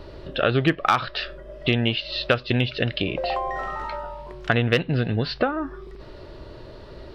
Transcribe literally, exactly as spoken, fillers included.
Also gib acht, dir nichts, dass dir nichts entgeht. An den Wänden sind Muster?